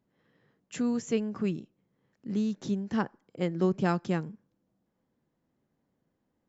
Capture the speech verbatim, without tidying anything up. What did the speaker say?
Choo Seng Quee Lee Kin Tat and Low Thia Khiang